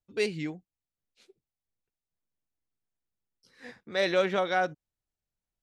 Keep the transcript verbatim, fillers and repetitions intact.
Berril. Melhor jogador